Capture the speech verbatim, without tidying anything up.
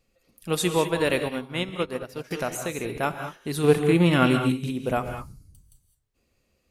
Lo si può vedere come membro della società segreta dei supercriminali di Libra.